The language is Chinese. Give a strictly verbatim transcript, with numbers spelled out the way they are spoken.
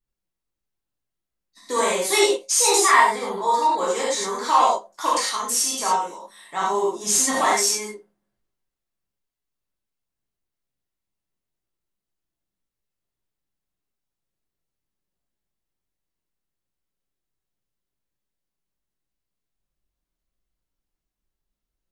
对，所以线下的这种沟通，我觉得只能靠靠长期交流，然后以心换心。